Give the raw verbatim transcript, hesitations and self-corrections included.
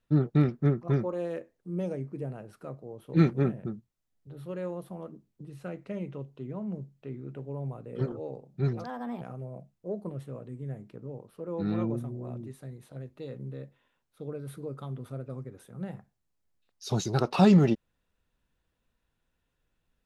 うんうんうんうあ、こんれ目が行くじゃないですか、こうそううんいうね。うんうんで、それをその実際手に取って読むっていうところまでうんをうんなかなかね、あの多くの人はできないけど、それをう村子さんはん。実際にされて、で、それですごい感動されたわけですよね。そうですね。なんかタイムリー